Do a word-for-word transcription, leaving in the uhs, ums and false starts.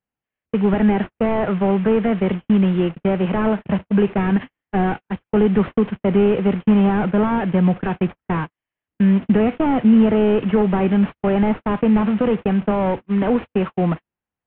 guvernérské volby ve Virginii, kde vyhrál republikán, ačkoliv dosud tedy Virginia byla demokratická. Do jaké míry Joe Biden Spojené státy navzdory těmto neúspěchům